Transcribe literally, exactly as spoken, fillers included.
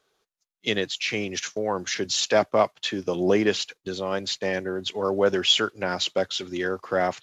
in its changed form should step up to the latest design standards, or whether certain aspects of the aircraft